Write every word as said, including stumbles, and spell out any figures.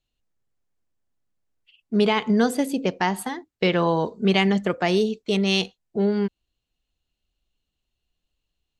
Mira, no sé si te pasa, pero mira, nuestro país tiene un